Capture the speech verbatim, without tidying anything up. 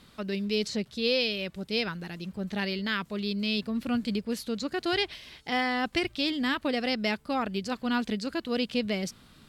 invece che poteva andare ad incontrare il Napoli nei confronti di questo giocatore, eh, perché il Napoli avrebbe accordi già con altri giocatori che vestono